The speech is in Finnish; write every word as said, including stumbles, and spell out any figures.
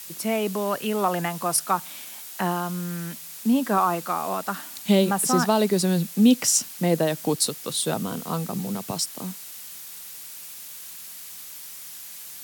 table, illallinen, koska äm, mihinkö aikaa oota? Hei, saan... siis välikysymys, miksi meitä ei ole kutsuttu syömään ankanmunapastaa?